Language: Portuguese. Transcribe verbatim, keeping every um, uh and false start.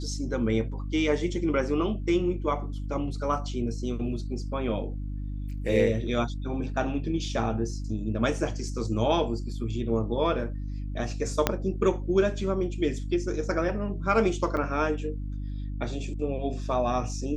assim, também, é porque a gente aqui no Brasil não tem muito hábito de escutar música latina, assim, música em espanhol. É, é, eu acho que é um mercado muito nichado, assim, ainda mais esses artistas novos que surgiram agora, acho que é só para quem procura ativamente mesmo, porque essa, essa galera não, raramente toca na rádio, a gente não ouve falar assim,